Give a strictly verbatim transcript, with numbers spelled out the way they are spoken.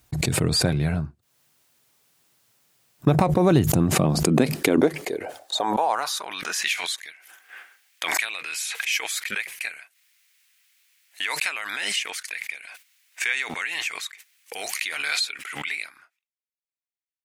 mycket för att sälja den. När pappa var liten fanns det deckarböcker som bara såldes i kiosker. De kallades kioskdeckare. Jag kallar mig kioskdeckare, för jag jobbar i en kiosk och jag löser problem.